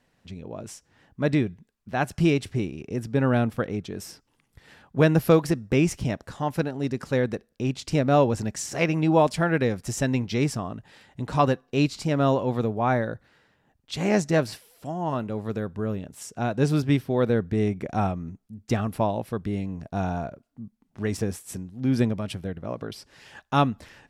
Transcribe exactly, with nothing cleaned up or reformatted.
it was. My dude, that's P H P. It's been around for ages. When the folks at Basecamp confidently declared that H T M L was an exciting new alternative to sending JSON and called it H T M L over the wire, J S devs fawned over their brilliance. Uh, this was before their big um, downfall for being uh, racists and losing a bunch of their developers. Um,